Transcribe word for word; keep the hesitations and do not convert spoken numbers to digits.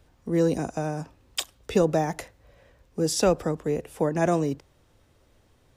really uh, uh, peel back was so appropriate for not only